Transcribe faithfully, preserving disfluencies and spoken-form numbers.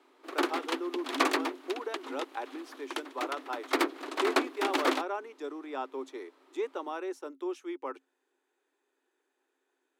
પ્રસાધનોનું નિયમન food and drug administration દ્વારા થાય છે, તેથી ત્યાં વધારાની જરૂરિયાતો છે જે તમારે સંતોષવી પડશે.